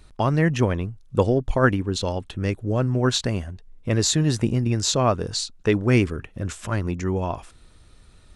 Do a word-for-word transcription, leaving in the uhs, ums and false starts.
On their joining, the whole party resolved to make one more stand, and as soon as the Indians saw this, they wavered and finally drew off.